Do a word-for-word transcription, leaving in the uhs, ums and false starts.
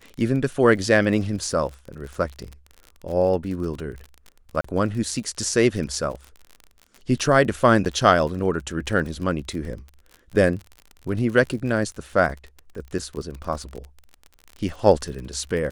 even before examining himself and reflecting, all bewildered, like one who seeks to save himself. He tried to find the child in order to return his money to him. Then, when he recognized the fact that this was impossible, he halted in despair.